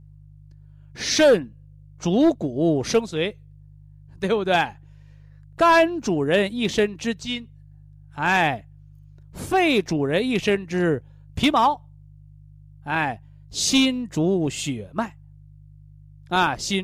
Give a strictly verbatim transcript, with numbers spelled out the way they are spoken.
肾主骨生髓，对不对？肝主人一身之筋，哎，肺主人一身之皮毛，哎，心主血脉，啊，心